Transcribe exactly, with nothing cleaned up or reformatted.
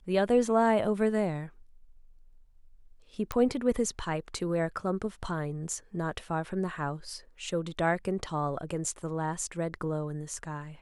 The others lie over there." He pointed with his pipe to where a clump of pines, not far from the house, showed dark and tall against the last red glow in the sky.